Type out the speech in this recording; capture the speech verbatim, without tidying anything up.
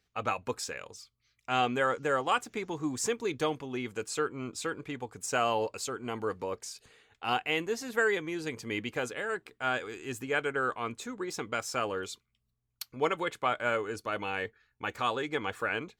about book sales. Um, there are, there are lots of people who simply don't believe that certain certain people could sell a certain number of books. Uh, and this is very amusing to me because Eric uh, is the editor on two recent bestsellers, one of which by, uh, is by my, my colleague and my friend,